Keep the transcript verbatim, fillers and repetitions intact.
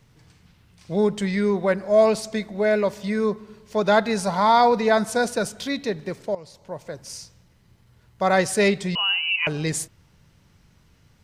Woe to you when all speak well of you, for that is how the ancestors treated the false prophets. But I say to you, listen.